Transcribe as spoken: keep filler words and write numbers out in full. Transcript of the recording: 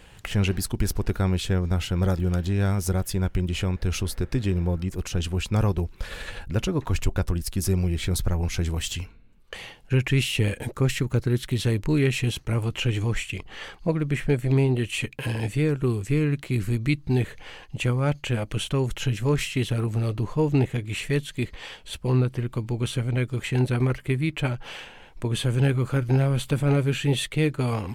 Księże biskupie, spotykamy się w naszym Radiu Nadzieja z racji na pięćdziesiąty szósty tydzień modlitw o trzeźwość narodu. Dlaczego Kościół katolicki zajmuje się sprawą trzeźwości? Rzeczywiście, Kościół katolicki zajmuje się sprawą trzeźwości. Moglibyśmy wymienić wielu wielkich, wybitnych działaczy, apostołów trzeźwości, zarówno duchownych, jak i świeckich. Wspomnę tylko błogosławionego księdza Markiewicza, błogosławionego kardynała Stefana Wyszyńskiego,